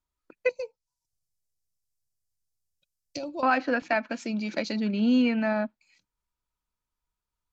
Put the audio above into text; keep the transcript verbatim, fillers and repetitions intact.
Eu gosto dessa época, assim, de festa junina.